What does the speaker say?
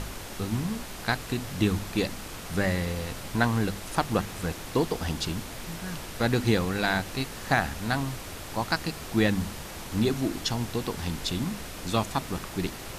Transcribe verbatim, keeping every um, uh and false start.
ứng các cái điều kiện về năng lực pháp luật về tố tụng hành chính. Và được hiểu là cái khả năng có các cái quyền, nghĩa vụ trong tố tụng hành chính do pháp luật quy định.